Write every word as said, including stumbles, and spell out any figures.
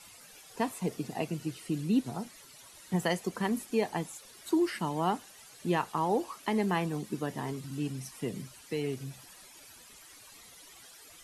Das hätte ich eigentlich viel lieber. Das heißt, du kannst dir als Zuschauer ja auch eine Meinung über deinen Lebensfilm bilden.